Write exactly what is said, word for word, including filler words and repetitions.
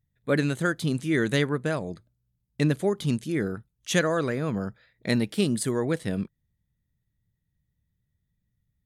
But in the thirteenth year they rebelled. In the fourteenth year, Chedorlaomer and the kings who were with him